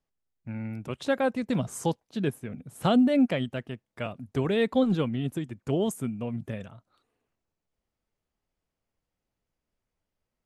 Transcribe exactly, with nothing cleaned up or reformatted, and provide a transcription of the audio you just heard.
うん、どちらかというと今そっちですよね。さんねんかんいた結果、奴隷根性身についてどうすんのみたいな。